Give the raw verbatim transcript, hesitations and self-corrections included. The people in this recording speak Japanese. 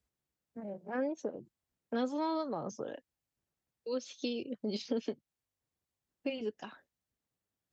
え、何それ。なぞなぞなのそれ。公式、クイズか。